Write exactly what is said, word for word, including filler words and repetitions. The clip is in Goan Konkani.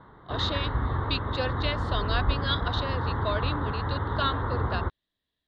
अशें पिक्चरचे सोंगां बिंगां अशें रिकोर्डी म्हणितूच काम करता.